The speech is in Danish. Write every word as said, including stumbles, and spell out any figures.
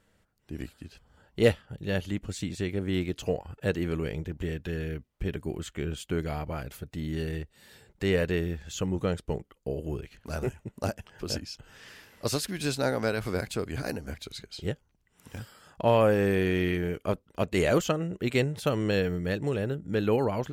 Det er vigtigt. Ja, ja, lige præcis ikke, at vi ikke tror, at evaluering det bliver et øh, pædagogisk øh, stykke arbejde, fordi øh, det er det som udgangspunkt overhovedet ikke. Nej, nej, nej, præcis. Ja. Og så skal vi til at snakke om, hvad det er for værktøjer, vi har i en værktøjskasse. Ja, ja. Og, øh, og, og det er jo sådan, igen, som øh, med alt muligt andet, med low arousal,